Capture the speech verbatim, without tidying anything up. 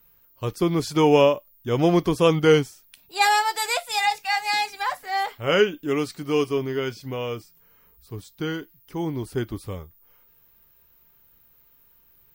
発音の指導は山本さんです。山本です。よろしくお願いします。はい、よろしくどうぞお願いします。そして今日の生徒さん、